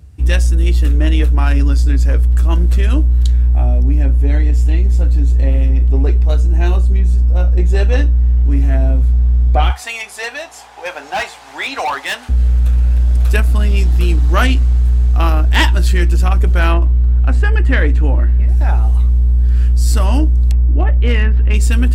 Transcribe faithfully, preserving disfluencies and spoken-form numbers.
destination many of my listeners have come to. Uh, we have various things such as a the Lake Pleasant House music uh, exhibit. We have boxing exhibits. We have a nice reed organ. Definitely the right uh, atmosphere to talk about a cemetery tour. Yeah. So, what is a cemetery?